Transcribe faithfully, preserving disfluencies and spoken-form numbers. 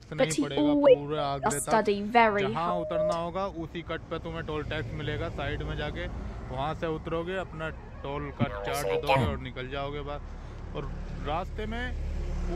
but he always study very hard. जहाँ उतरना होगा उसी कट पे तुम्हें टोल टैक्स मिलेगा, साइड में जाके वहाँ से उतरोगे, अपना टोल का चार्ज दोगे और निकल जाओगे बस। और रास्ते में